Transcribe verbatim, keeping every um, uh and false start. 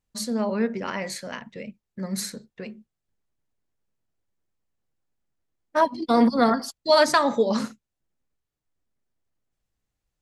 是的，我是比较爱吃辣，对，能吃，对。啊，不能不能，说了上火。